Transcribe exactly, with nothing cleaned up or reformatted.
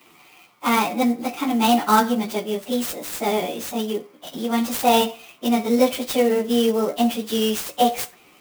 uh, the, the kind of main argument of your thesis. So, so you you want to say, you know, the literature review will introduce X